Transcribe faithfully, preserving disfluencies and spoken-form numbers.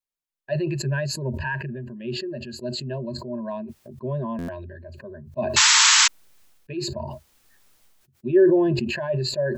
I think it's a nice little packet of information that just lets you know what's going around, going on around the Bearcats program. But baseball, we are going to try to start